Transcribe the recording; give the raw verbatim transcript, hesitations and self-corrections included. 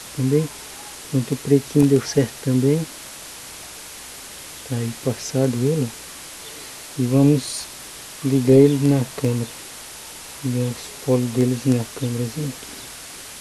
Também muito pretinho, deu certo também. Tá aí passado ele. E vamos ligar ele na câmera. Ligar os polos deles na câmerazinha aqui.